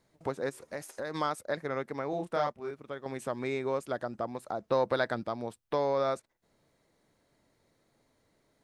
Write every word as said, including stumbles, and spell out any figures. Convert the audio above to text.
Pues es, es eh, más el género que me gusta, pude disfrutar con mis amigos, la cantamos a tope, la cantamos todas.